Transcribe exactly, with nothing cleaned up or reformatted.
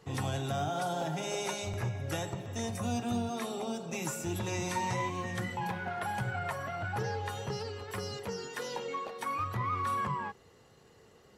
मला हे दत्त गुरु दिसले,